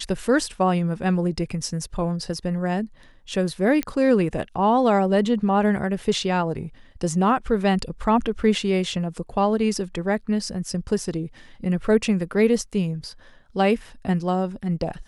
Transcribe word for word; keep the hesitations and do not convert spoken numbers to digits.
The first volume of Emily Dickinson's poems has been read, shows very clearly that all our alleged modern artificiality does not prevent a prompt appreciation of the qualities of directness and simplicity in approaching the greatest themes, life and love and death.